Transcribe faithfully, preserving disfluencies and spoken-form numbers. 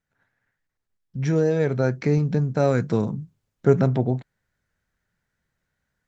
Yo de verdad que he intentado de todo, pero tampoco